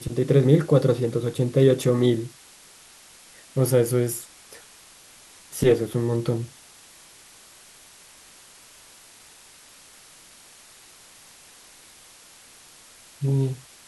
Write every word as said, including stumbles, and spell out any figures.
ochenta y tres mil cuatrocientos ochenta y ocho mil. O sea, eso es, sí, eso es un montón. Mm.